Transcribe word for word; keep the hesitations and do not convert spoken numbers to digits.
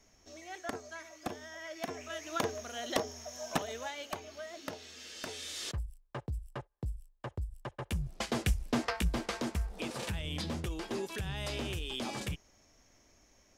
It's time to fly.